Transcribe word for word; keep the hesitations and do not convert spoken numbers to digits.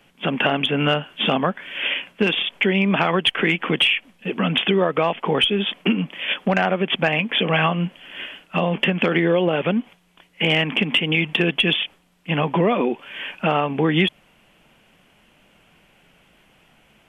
sometimes in the summer. The stream, Howard's Creek, which it runs through our golf courses, went out of its banks around oh, ten thirty or eleven and continued to just, you know, grow. Um, we're used